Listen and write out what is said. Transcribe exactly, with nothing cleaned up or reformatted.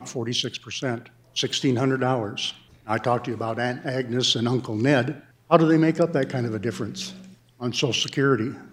forty-six percent, sixteen hundred dollars. I talked to you about Aunt Agnes and Uncle Ned. How do they make up that kind of a difference on Social Security?